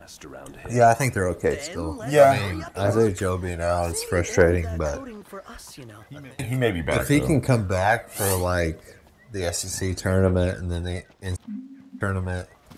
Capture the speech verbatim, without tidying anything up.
Around here. Yeah, I think they're okay still. Yeah, I mean, Isaiah Joby now is frustrating, but us, you know. he, he may be back. If he though. can come back for like the S E C tournament and then the N C double A tournament,